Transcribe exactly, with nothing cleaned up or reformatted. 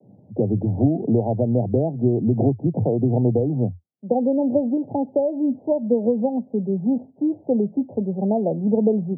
Avec vous, Laura Van Merberg, les gros titres des journaux belges. Dans de nombreuses villes françaises, une sorte de revanche et de justice, c'est le titre du journal La Libre Belgique.